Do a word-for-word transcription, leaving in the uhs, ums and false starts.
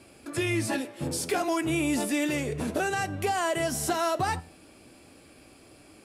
Дизель скоммуниздили на гаре собак.